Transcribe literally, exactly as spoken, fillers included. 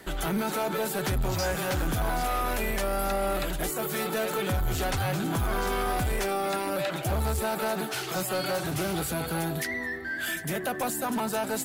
A minha cabeça tipo vai rebentar. Essa vida é que levo já tá demais. Tô ressacado, ressacado, bem ressacado. Gueta passa mais a